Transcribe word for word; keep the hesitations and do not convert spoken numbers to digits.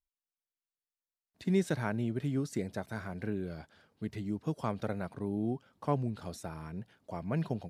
ที่นี่สถานีวิทยุเสียงจากทหารเรือวิทยุเพื่อความตระหนักรู้ข้อมูลข่าวสารความมั่นคงของ